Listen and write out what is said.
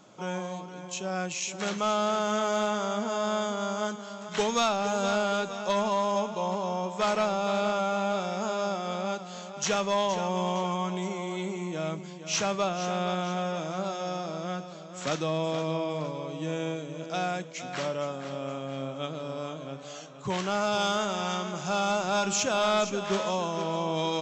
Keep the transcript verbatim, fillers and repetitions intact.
چشم من بود آب آورد، جوانیم شود فدای اکبرت. کنم هر شب دعا